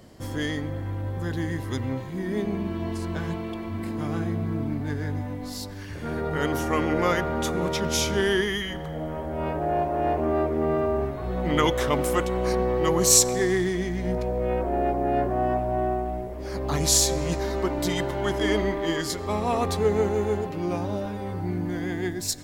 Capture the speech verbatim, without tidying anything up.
Thing that even hints at kindness, and from my tortured shape no comfort, no escape. I see, but deep within is utter blindness.